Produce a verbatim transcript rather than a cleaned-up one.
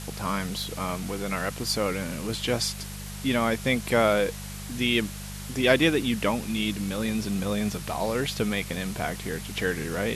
times um, within our episode, and it was just, you know, I think uh, the the idea that you don't need millions and millions of dollars to make an impact here to charity, right?